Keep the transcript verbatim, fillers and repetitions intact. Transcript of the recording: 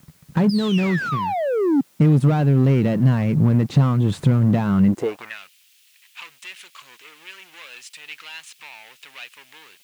I'd no notion. It was rather late at night when the challenge was thrown down and taken up. How difficult it really was to hit a glass ball with a rifle bullet.